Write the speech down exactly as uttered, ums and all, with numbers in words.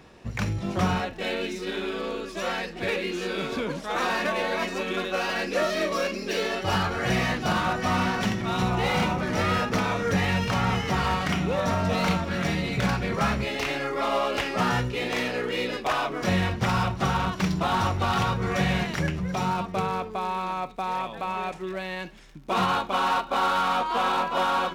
Tried Betty Lou, tried Betty Lou, tried Betty Lou, but I knew she wouldn't do. Bobber and Bob Bob, take my hand, Bobber and Bob Bob, take my hand, you got me rocking and a rolling, rocking and a reeling, Bobber and Bob Bob, Bob Bobber and Bob Bob Bob Bob Bobber and Bob Bob Bob Bob Bob